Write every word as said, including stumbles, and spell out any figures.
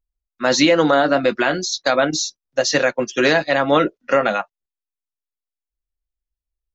Masia anomenada també Plans, que abans de ser reconstruïda era molt rònega.